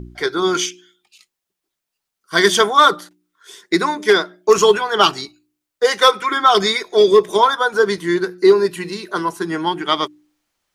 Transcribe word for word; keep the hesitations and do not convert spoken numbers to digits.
Kadosh, Chag Shavuot. Et donc, aujourd'hui, on est mardi. Et comme tous les mardis, on reprend les bonnes habitudes et on étudie un enseignement du Rav.